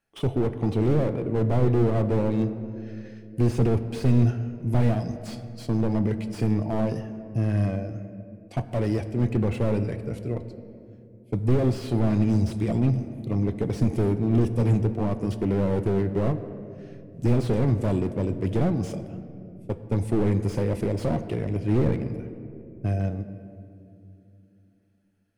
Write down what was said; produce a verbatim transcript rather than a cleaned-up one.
så hårt kontrollerade. Det var Baidu hade de visade upp sin variant som de har byggt sin A I. Eh, tappade jättemycket börsvärde direkt efteråt. För dels så var det en inspelning. De lyckades inte, de litade inte på att den skulle göra det tillräckligt bra. Dels så är den väldigt, väldigt begränsad. För att den får inte säga fel saker enligt regeringen. Eh,